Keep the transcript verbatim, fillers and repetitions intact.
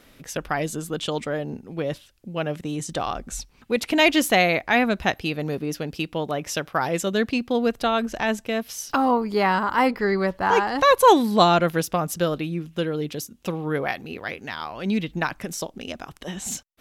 surprises the children with one of these dogs. Which, can I just say, I have a pet peeve in movies when people like surprise other people with dogs as gifts. Oh yeah, I agree with that. Like, that's a lot of responsibility you literally just threw at me right now, and you did not consult me about this.